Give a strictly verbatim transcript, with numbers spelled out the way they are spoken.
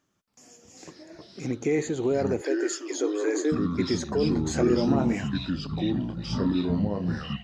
In cases where the fetish is obsessive, it is called saliromania.